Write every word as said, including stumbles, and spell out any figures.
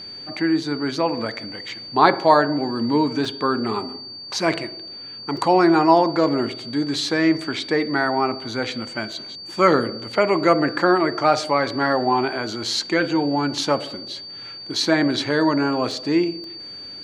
Opportunities as a result of that conviction. My pardon will remove this burden on them. Second, I'm calling on all governors to do the same for state marijuana possession offenses. Third, the federal government currently classifies marijuana as a Schedule one substance, the same as heroin and L S D,